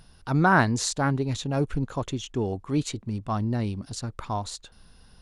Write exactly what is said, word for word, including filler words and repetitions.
A man standing at an open cottage door greeted me by name as I passed.